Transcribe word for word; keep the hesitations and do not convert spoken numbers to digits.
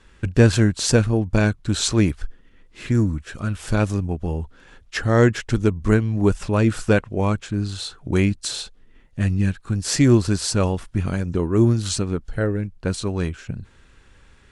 The desert settled back to sleep, huge, unfathomable, charged to the brim with life that watches, waits, and yet conceals itself behind the ruins of apparent desolation.